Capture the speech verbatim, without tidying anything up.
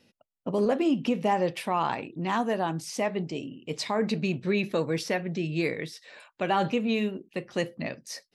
Well, let me give that a try. Now that I'm seventy, it's hard to be brief over seventy years, but I'll give you the Cliff Notes.